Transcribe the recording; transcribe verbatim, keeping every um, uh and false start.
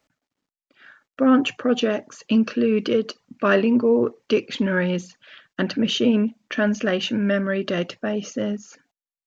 Branch projects included bilingual dictionaries and machine translation memory databases.